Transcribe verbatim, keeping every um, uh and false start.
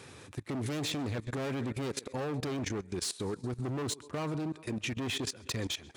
The Convention have guarded against all danger of this sort with the most provident and judicious attention.